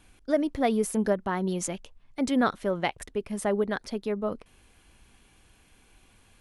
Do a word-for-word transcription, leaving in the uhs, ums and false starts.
Let me play you some goodbye music, and do not feel vexed because I would not take your book.